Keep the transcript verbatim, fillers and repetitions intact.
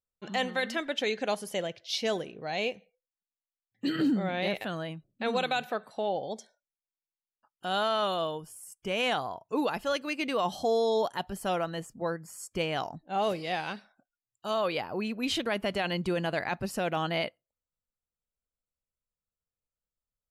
Mm-hmm. And for temperature, you could also say like chilly, right? Right. Definitely. And mm. what about for cold? Oh, stale. Ooh, I feel like we could do a whole episode on this word stale. Oh, yeah. Oh, yeah. We we should write that down and do another episode on it.